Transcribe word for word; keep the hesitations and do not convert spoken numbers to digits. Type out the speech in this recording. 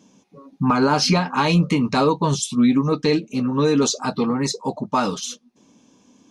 Malasia ha intentado construir un hotel en uno de los atolones ocupados.